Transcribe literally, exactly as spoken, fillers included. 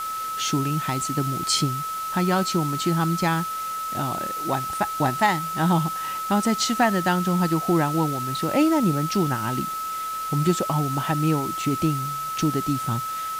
属灵孩子的母亲，她邀请我们去他们家呃晚饭晚饭，然后然后在吃饭的当中，她就忽然问我们说：“哎，那你们住哪里？”我们就说：“哦，我们还没有决定住的地方。”